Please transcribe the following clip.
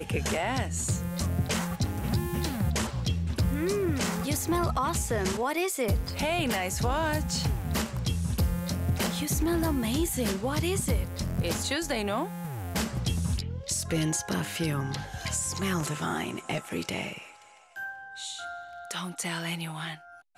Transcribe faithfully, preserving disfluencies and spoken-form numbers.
Take a guess. Mmm, you smell awesome. What is it? Hey, nice watch. You smell amazing. What is it? It's Tuesday, no? Spins perfume. Smell divine every day. Shh, don't tell anyone.